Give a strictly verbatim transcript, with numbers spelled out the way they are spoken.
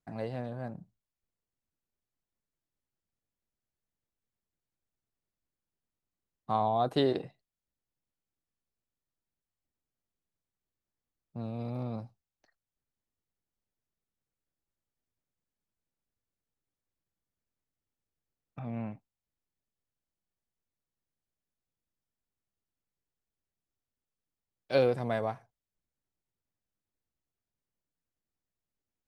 อย่างไรใช่ไหมเพื่อนอ๋อที่อืมอืมเออทำไมวะ